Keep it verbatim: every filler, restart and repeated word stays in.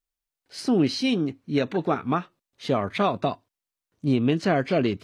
送信也不管吗？小赵道：你们在这里